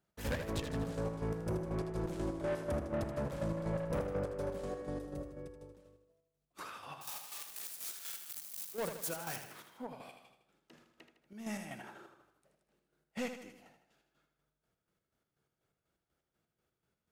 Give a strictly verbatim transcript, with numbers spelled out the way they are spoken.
Fact check. What a day. Oh, man. Hectic.